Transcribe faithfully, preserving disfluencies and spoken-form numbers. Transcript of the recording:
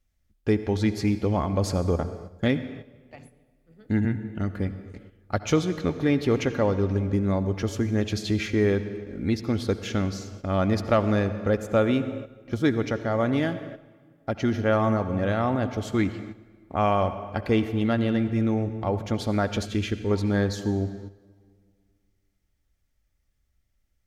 tej pozícii toho ambasádora. Hej? Mhm, OK. A čo zvyknú klienti očakávať od LinkedInu, alebo čo sú ich najčastejšie misconceptions, nesprávne predstavy, čo sú ich očakávania, a či už reálne alebo nereálne, a čo sú ich, a aké ich vnímanie LinkedInu a v čom sa najčastejšie, povedzme, sú